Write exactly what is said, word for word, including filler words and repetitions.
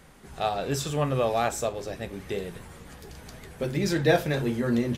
Uh, this was one of the last levels I think we did. But these are definitely your ninja.